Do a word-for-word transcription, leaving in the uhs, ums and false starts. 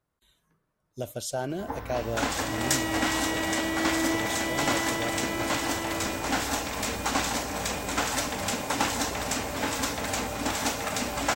La façana acaba en un balcó que correspon al coberta principal.